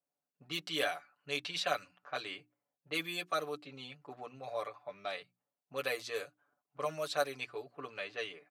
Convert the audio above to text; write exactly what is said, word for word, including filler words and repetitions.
द्वितीया नैथि सान खालि देवी पार्वतीनि गुबुन महर हमनाय मोदाइजो ब्रह्मचारिणीखौ खुलुमनाय जायो।